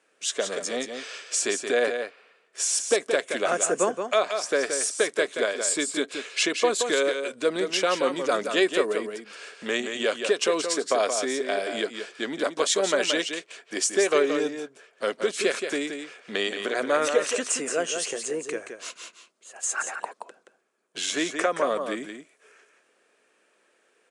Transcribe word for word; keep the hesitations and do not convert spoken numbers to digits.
du Canadien, c'était spectaculaire. Ah, c'est bon? Ah, c'était spectaculaire. C'est, je ne sais pas ce que Dominique Ducharme a mis dans le Gatorade, mais il y a quelque chose qui s'est passé. À, il, a, il a mis de la potion magique, des stéroïdes, un peu de fierté, mais vraiment... Est-ce que tu iras jusqu'à dire que ça sent la coupe? J'ai commandé